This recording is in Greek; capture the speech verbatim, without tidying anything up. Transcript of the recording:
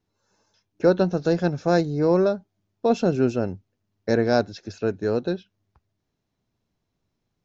Και όταν θα τα είχαν φάγει όλα, πόσα ζούσαν, εργάτες και στρατιώτες;